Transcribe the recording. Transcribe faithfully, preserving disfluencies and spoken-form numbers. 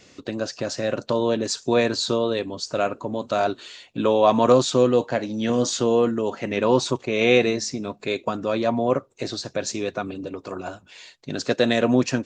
tú tengas que hacer todo el esfuerzo de mostrar como tal lo amoroso, lo cariñoso, lo generoso que eres, sino que cuando hay amor, eso se percibe también del otro lado. Tienes que tener mucho en